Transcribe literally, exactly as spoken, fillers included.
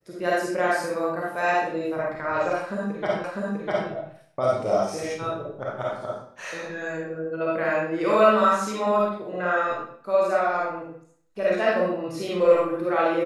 Tu ti alzi presto, ti vuoi un caffè, ti devi fare a casa. Eh, Fantastico. no, eh, non lo prendi. O al massimo una cosa che in realtà è come un simbolo culturale